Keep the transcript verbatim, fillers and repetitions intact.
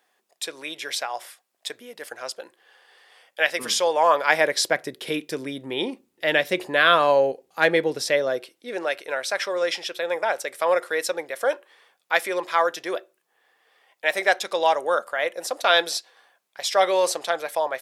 to lead yourself to be a different husband. And I think mm. for so long I had expected Kate to lead me. And I think now I'm able to say, like, even like in our sexual relationships, anything like that, it's like, if I want to create something different, I feel empowered to do it. And I think that took a lot of work, right? And sometimes I struggle, sometimes I fall on my